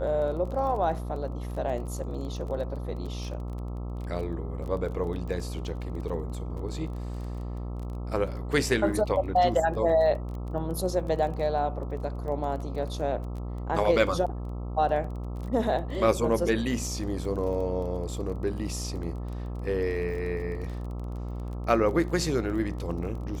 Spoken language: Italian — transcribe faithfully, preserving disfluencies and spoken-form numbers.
eh, lo prova e fa la differenza e mi dice quale preferisce. Allora, vabbè, provo il destro già che mi trovo insomma così. Allora, questo è il Louis Vuitton, giusto? Anche, non so se vede anche la proprietà cromatica, cioè anche no, vabbè, ma... già fare. Ma sono so bellissimi, se... sono, sono bellissimi. E... Allora, que- questi sono i Louis Vuitton, giusto?